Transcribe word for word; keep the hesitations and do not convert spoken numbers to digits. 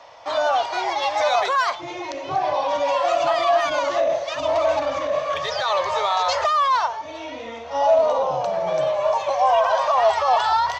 这个比已经到了不是吗？已经到了。